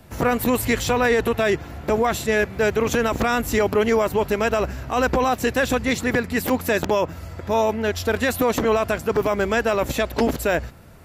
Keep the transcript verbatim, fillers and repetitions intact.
francuskich szaleje tutaj, to właśnie drużyna Francji obroniła złoty medal, ale Polacy też odnieśli wielki sukces, bo po czterdziestu ośmiu latach zdobywamy medal w siatkówce.